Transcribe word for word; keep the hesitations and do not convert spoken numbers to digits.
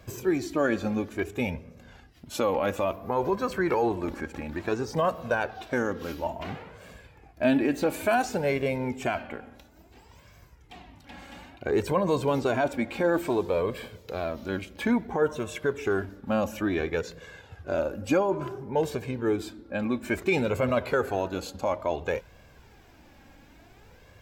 Three stories in Luke fifteen. So I thought, well, we'll just read all of Luke fifteen because it's not that terribly long. And it's a fascinating chapter. It's one of those ones I have to be careful about. Uh, there's two parts of Scripture, well, three, I guess. Uh, Job, most of Hebrews, and Luke fifteen, that if I'm not careful, I'll just talk all day.